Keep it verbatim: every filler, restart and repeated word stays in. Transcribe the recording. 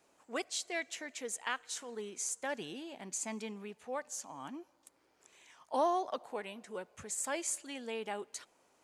which their churches actually study and send in reports on, all according to a precisely laid out